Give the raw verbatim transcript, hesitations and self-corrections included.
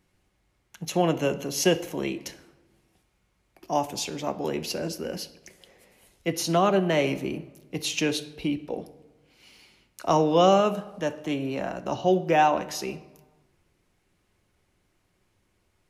It's one of the, the Sith fleet officers, I believe, says this. It's not a navy, it's just people. I love that the uh, the whole galaxy